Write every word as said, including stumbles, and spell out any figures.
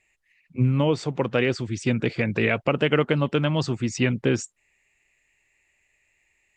No soportaría suficiente gente. Y aparte creo que no tenemos suficientes